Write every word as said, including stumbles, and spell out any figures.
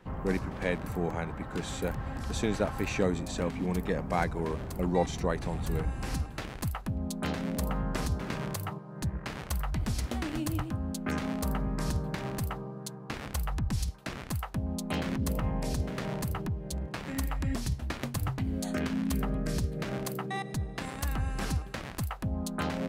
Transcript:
ready prepared beforehand, because uh, as soon as that fish shows itself, you want to get a bag or a, a rod straight onto it.